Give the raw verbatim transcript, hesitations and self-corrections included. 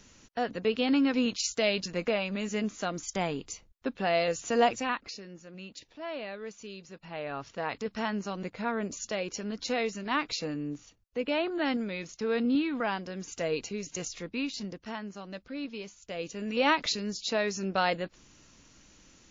At the beginning of each stage the game is in some state. The players select actions and each player receives a payoff that depends on the current state and the chosen actions. The game then moves to a new random state whose distribution depends on the previous state and the actions chosen by the